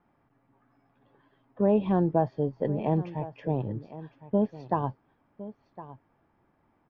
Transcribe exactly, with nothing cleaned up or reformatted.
Greyhound buses and Amtrak trains both stop.